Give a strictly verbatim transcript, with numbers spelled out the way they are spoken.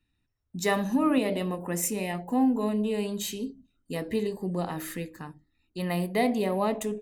Jamhuri ya Demokrasia ya Kongo ndiyo nchi ya pili kubwa Afrika. Ina idadi ya watu